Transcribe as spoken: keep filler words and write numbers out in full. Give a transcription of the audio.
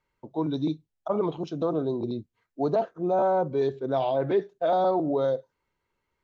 كل دي قبل ما تخش الدوري الانجليزي، وداخله ب- في لعبتها و...